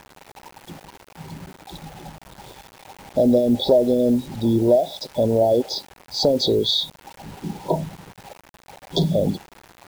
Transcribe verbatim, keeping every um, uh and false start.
and then plug in the left and right sensors. And